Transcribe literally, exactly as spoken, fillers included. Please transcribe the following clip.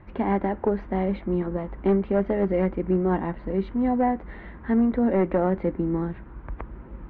که ادب گسترش می‌یابد، امتیاز رضایت بیمار افزایش می‌یابد، همینطور ارجاعات بیمار.